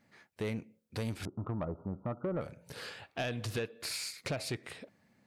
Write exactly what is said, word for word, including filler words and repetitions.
then the information is not relevant. And that classic